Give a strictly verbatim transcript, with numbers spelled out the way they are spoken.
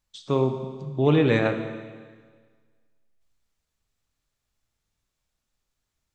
तो बोल ही ले यार।